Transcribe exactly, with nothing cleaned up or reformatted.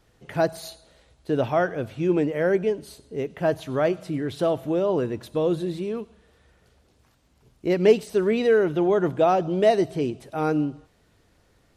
It cuts to the heart of human arrogance. It cuts right to your self-will. It exposes you. It makes the reader of the Word of God meditate on